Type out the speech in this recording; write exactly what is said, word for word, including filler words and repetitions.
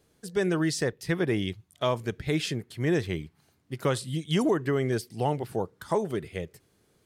has been the receptivity of the patient community? Because you, you were doing this long before COVID hit.